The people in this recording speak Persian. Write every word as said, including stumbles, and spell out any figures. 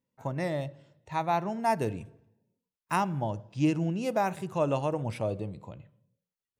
کنه تورم نداریم، اما گرونی برخی کالاها رو مشاهده میکنیم.